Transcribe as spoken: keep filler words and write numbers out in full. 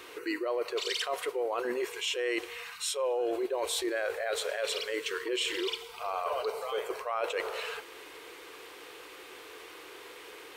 to be relatively comfortable underneath the shade. So we don't see that as a, as a major issue uh, with, with the project.